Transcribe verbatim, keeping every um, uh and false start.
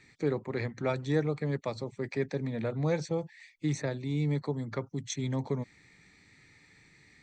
pero por ejemplo ayer lo que me pasó fue que terminé el almuerzo y salí y me comí un capuchino con